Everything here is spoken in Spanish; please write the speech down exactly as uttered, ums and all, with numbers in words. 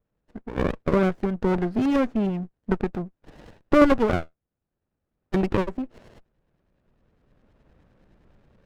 oración todos los días y lo que tú, todo lo que va.